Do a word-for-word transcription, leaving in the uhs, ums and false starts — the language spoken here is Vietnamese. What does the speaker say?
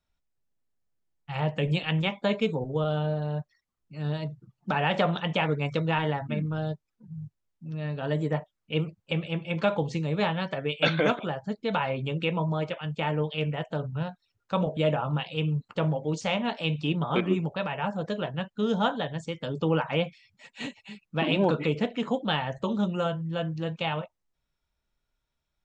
À, tự nhiên anh nhắc tới cái vụ ờ, ờ, bà đã trong anh trai vượt ngàn chông gai làm Ừ. em ờ, ờ, gọi là gì ta, em em em em có cùng suy nghĩ với anh á, tại vì em rất là thích cái bài những kẻ mộng mơ trong anh trai luôn. Em đã từng á, có một giai đoạn mà em trong một buổi sáng á em chỉ mở Ừ, riêng một cái bài đó thôi, tức là nó cứ hết là nó sẽ tự tua lại á. Và đúng em cực rồi. kỳ thích cái khúc mà Tuấn Hưng lên lên lên cao ấy.